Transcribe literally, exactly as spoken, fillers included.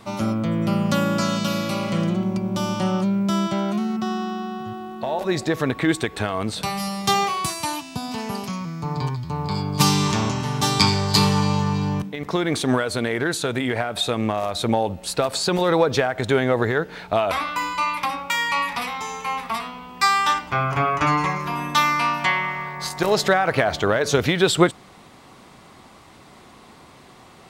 All these different acoustic tones. Including some resonators so that you have some, uh, some old stuff similar to what Jack is doing over here. Uh, still a Stratocaster, right? So if you just switch